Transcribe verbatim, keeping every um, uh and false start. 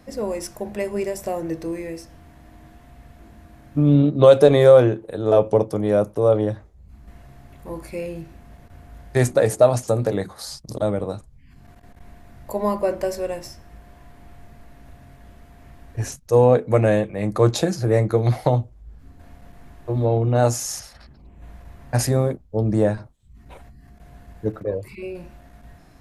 ¿O es complejo ir hasta donde tú vives? Mm, No he tenido el- la oportunidad todavía. Ok. Está, está bastante lejos, la verdad. ¿Cómo a cuántas horas? Estoy, bueno, en, en coche serían como, como unas, casi un, un día, yo creo. Ok.